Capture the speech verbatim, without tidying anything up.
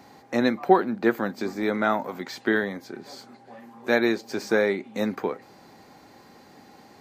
An important difference is the amount of experiences, that is to say, input.